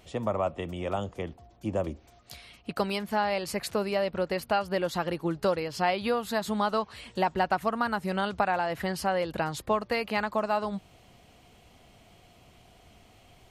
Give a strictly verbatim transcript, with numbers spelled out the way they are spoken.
en Barbate, Miguel Ángel y David. Y comienza el sexto día de protestas de los agricultores. A ellos se ha sumado la Plataforma Nacional para la Defensa del Transporte, que han acordado un